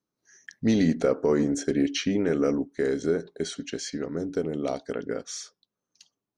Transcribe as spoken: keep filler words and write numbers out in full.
Milita poi in Serie C nella Lucchese e successivamente nell'Akragas.